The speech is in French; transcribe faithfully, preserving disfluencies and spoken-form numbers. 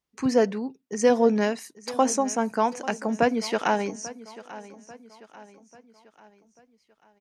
Pousadou, zéro neuf, trois cent cinquante à Campagne-sur-Arize.